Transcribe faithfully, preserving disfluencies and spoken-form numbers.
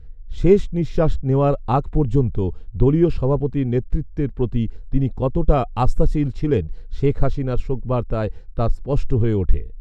শেষ নিঃশ্বাস নেওয়ার আগ পর্যন্ত দলীয় সভাপতির নেতৃত্বের প্রতি তিনি কতটা আস্থাশীল ছিলেন শেখ হাসিনার শোকবার্তায় তা স্পষ্ট হয়ে ওঠে।